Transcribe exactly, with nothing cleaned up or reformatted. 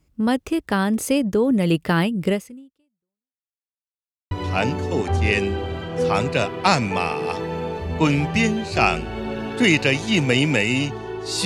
मध्य कान से दो नलिकाएं ग्रसनी के 盘扣间藏着暗马，滚边上缀着一枚枚